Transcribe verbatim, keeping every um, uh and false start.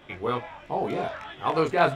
Well, oh yeah, all those guys